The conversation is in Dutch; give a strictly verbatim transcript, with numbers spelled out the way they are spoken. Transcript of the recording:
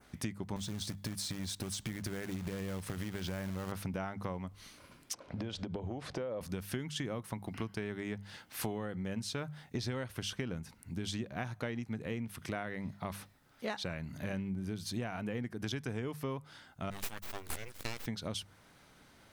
kritiek op onze instituties tot spirituele ideeën over wie we zijn en waar we vandaan komen. Dus de behoefte of de functie ook van complottheorieën voor mensen is heel erg verschillend. Dus je, eigenlijk kan je niet met één verklaring af ja. zijn. En dus ja, aan de ene kant, er zitten heel veel uh,